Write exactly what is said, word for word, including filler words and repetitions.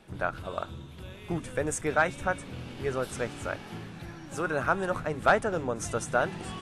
Dach, aber gut, wenn es gereicht hat, mir soll es recht sein. So, dann haben wir noch einen weiteren Monster-Stunt.